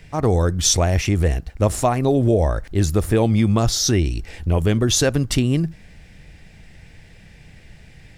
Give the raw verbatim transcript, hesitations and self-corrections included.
.org slash event. The Final War is the film you must see. November seventeenth.